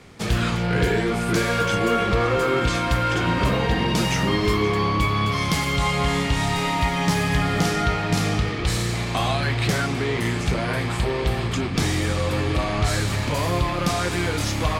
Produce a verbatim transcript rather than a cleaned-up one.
If it would hurt to know the truth, I can be thankful to be alive, but I despise